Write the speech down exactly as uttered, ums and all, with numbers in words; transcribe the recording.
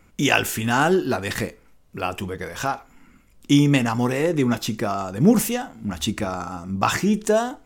Y al final la dejé, la tuve que dejar. Y me enamoré de una chica de Murcia, una chica bajita,